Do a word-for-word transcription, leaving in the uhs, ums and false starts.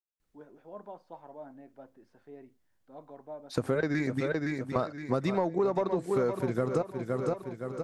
وحوار بقى الصحراء بقى هناك بقى سفاري، تأجر بقى بس سفاري دي دي سفاري دي دي ما, دي ما دي ما دي موجودة ما دي برضو موجودة في في برضه في الغردقة في الغردقة في الغردقة.